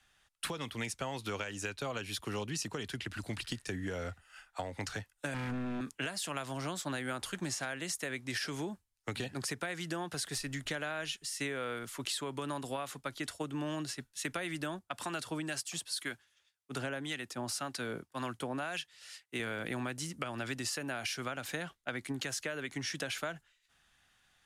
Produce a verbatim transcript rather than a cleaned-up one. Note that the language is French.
Toi, dans ton expérience de réalisateur là jusqu'aujourd'hui, c'est quoi les trucs les plus compliqués que tu as eu à, à rencontrer ? euh, Là, sur La Vengeance, on a eu un truc, mais ça allait, c'était avec des chevaux. Okay. Donc c'est pas évident parce que c'est du calage, c'est euh, faut qu'il soit au bon endroit, faut pas qu'il y ait trop de monde, c'est c'est pas évident. Après on a trouvé une astuce parce que Audrey Lamy, elle était enceinte euh, pendant le tournage et euh, et on m'a dit bah on avait des scènes à cheval à faire avec une cascade, avec une chute à cheval.